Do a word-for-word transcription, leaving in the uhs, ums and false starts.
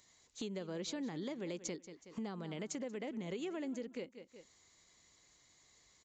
இந்த வருஷம் நல்ல விளைச்சல். நாம நினைச்சதை விட நிறைய விளைஞ்சிருக்கு.